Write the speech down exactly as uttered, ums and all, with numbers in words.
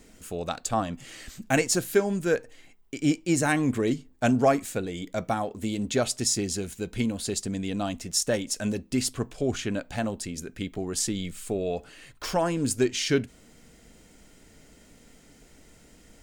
for that time. And it's a film that is angry, and rightfully, about the injustices of the penal system in the United States and the disproportionate penalties that people receive for crimes that should